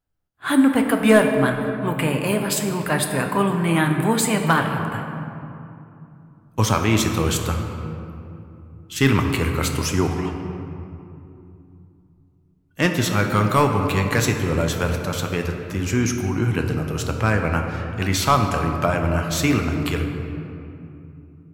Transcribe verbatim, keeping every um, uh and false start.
Hannu-Pekka Björkman lukee Eevassa julkaistuja kolumnejaan vuosien varrelta. Osa viisitoista. Silmänkirkastusjuhla. Entisaikaan kaupunkien käsityöläisverstaassa vietettiin syyskuun yhdentenätoista päivänä, eli Santerin päivänä, silmänkirkkoa.